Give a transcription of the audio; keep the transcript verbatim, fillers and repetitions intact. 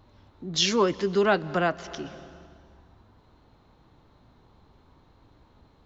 джой ты дурак братский